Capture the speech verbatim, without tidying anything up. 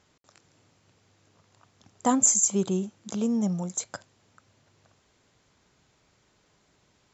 танцы зверей длинный мультик